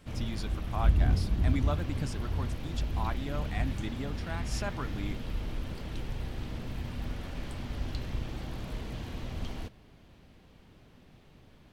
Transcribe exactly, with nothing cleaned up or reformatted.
to use it for podcasts. And we love it because it records each audio and video track separately.